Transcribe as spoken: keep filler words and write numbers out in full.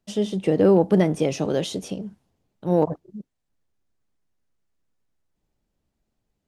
是是绝对我不能接受的事情。我